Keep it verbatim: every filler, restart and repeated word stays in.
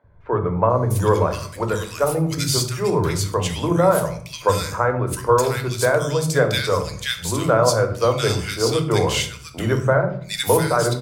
For the mom in your life with a stunning piece of jewelry from Blue Nile. From timeless pearls to dazzling gemstones, Blue Nile has something she'll adore. Need it fast? Most items